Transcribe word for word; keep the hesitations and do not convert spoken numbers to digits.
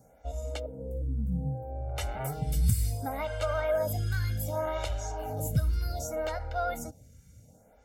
My boy was a montage, a slow motion love potion.